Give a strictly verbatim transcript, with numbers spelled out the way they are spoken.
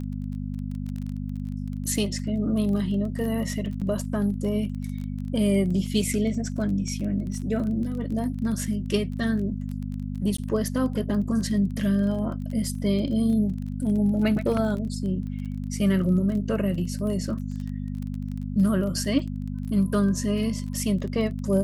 Sí, es que me imagino que debe ser bastante eh, difícil esas condiciones. Yo, la verdad, no sé qué tan dispuesta o qué tan concentrada esté en, en un momento dado, si, si en algún momento realizo eso, no lo sé. Entonces siento que puedo